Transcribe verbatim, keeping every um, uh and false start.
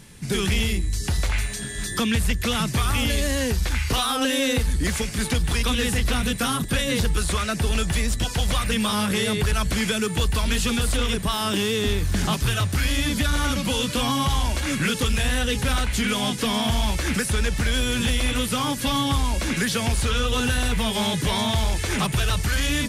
de riz. Comme les éclats de parler, parler. Ils font plus de bruit comme les éclats de tarpé. J'ai besoin d'un tournevis pour pouvoir démarrer. Après la pluie vient le beau temps, mais je me serai paré. Après la pluie vient le beau temps. Le tonnerre éclate, tu l'entends. Mais ce n'est plus l'île aux enfants. Les gens se relèvent en rampant. Après la pluie